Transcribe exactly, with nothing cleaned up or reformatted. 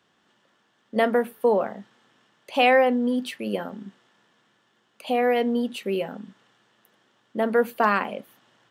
Number four, parametrium, parametrium. Number five,